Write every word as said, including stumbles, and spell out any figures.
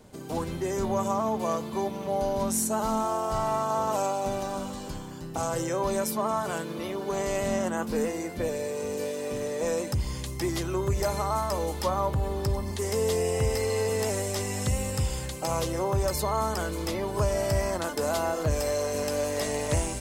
Unde wahawa kumosa ayo ya swana ni wena baby bilu ya hao kwa unde ayo ya swana ni wena dale